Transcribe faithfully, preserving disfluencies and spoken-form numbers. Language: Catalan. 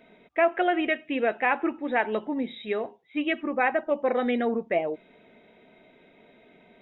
Cal que la directiva que ha proposat la Comissió sigui aprovada pel Parlament Europeu.